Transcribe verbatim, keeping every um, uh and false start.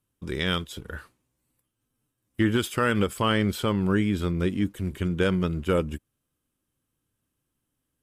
the answer. You're just trying to find some reason that you can condemn and judge